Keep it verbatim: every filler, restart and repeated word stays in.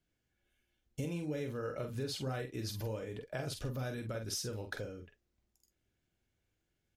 Any waiver of this right is void, as provided by the Civil Code.